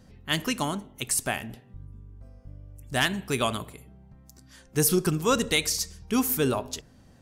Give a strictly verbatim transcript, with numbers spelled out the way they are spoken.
and click on Expand. Then click on OK. This will convert the text to fill object.